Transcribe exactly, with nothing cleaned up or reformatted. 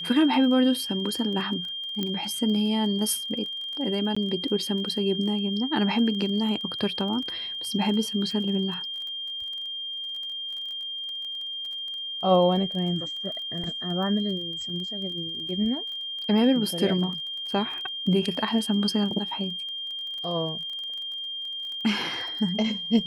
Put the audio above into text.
فكرة باحب برضه السمبوسة اللحمة، يعني باحس إن هي الناس بقت دايمًا بتقول سمبوسة جبنة جبنة، أنا باحب الجبنة هي أكتر طبعًا، بس باحب السمبوسة اللي باللحمة. اه وانا كمان، بس انا انا بعمل السمبوسه بالجبنه بتعمليها بطريقه بالبسطرمة تانية. صح؟ دي كانت أحلى سمبوسة أكلتها في حياتي. اه